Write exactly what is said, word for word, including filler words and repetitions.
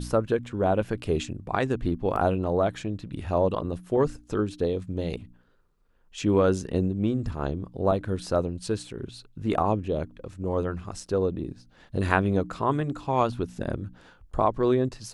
subject to ratification by the people at an election to be held on the fourth Thursday of May. She was, in the meantime, like her southern sisters, the object of northern hostilities, and having a common cause with them, properly anticipated